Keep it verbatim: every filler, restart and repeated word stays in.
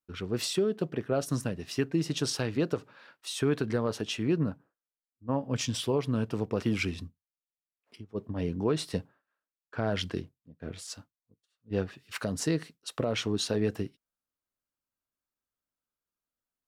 Также вы все это прекрасно знаете. Все тысячи советов, все это для вас очевидно, но очень сложно это воплотить в жизнь. И вот мои гости, каждый, мне кажется, я в конце их спрашиваю советы.